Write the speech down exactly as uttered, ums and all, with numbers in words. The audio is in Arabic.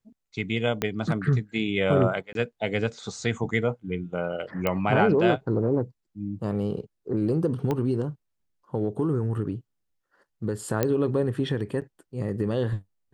كبيره، ب- مثلا بتدي حلو. آه، اجازات اجازات في الصيف وكده لل- للعمال انا عايز اقول عندها. لك خلي بالك، مم. يعني اللي انت بتمر بيه ده هو كله بيمر بيه. بس عايز اقول لك بقى ان في شركات يعني دماغها